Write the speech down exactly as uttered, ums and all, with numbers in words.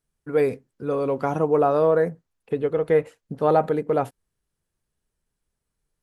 Ve lo de los carros voladores, que yo creo que en todas las películas